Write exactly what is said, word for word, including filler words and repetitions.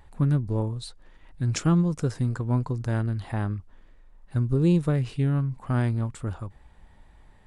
when it blows, and tremble to think of Uncle Dan and Ham, and believe I hear 'em crying out for help.